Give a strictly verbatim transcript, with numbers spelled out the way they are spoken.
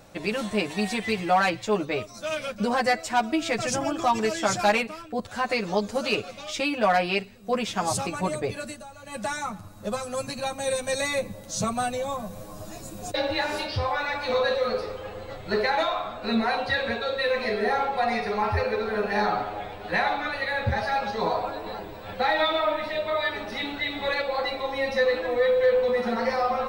বিরুদ্ধে বিজেপির লড়াই চলবে। দু হাজার ছাব্বিশে তৃণমূল কংগ্রেস সরকারের উৎখাতের মধ্য দিয়ে সেই লড়াইয়ের পরিসমাপ্তি ঘটবে। এবং নন্দীগ্রামের এমএলএ সম্মানীয় ঐতিহাসিক সভা নাকি হতে চলেছে। কেন? মঞ্চের ভেতর দিয়ে নাকি র্যাম্প বানিয়েছে, মাঠের ভেতরে র্যাম্প র্যাম্প মানে যেখানে ফ্যাশন শো হয়। তাই আমরা অভিষেক বাবু জিম টিম করে বডি কমিয়েছেন, একটু ওয়েট টোয়েট কমিয়েছেন। আগে আমার